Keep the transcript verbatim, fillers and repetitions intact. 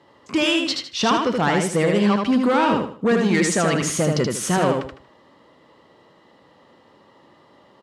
Staged, Shopify is there to help you grow. Whether you're selling scented soap,